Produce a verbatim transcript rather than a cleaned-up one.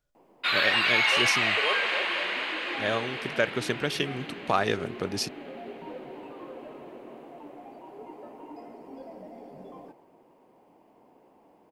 É, é, assim, é um critério que eu sempre achei muito paia, velho, pra decidir.